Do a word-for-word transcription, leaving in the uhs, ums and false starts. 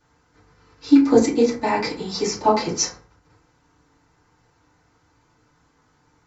He put it back in his pocket.